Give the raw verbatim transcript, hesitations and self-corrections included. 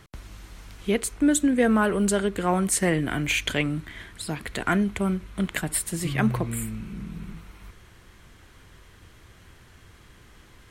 Jetzt müssen wir mal unsere grauen Zellen anstrengen, sagte Anton und kratzte sich am Kopf.